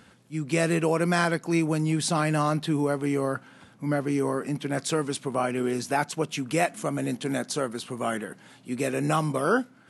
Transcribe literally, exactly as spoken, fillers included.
You get it automatically when you sign on to whoever your, whomever your internet service provider is. That's what you get from an internet service provider. You get a number,